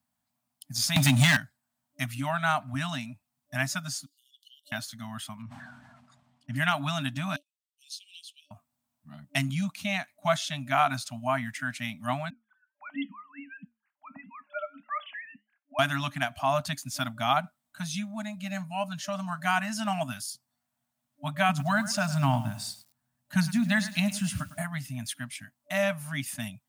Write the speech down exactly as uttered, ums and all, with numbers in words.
It's the same thing here. If you're not willing, and I said this a podcast ago or something, if you're not willing to do it, someone else will. Right. And you can't question God as to why your church ain't growing. Why people are leaving. Why people are fed up and frustrated. Why they're looking at politics instead of God. Because you wouldn't get involved and show them where God is in all this. What God's word says in all this. Because, dude, there's answers for everything in Scripture. Everything.